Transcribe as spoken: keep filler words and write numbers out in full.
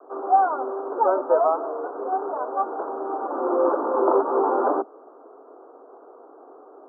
关水吗？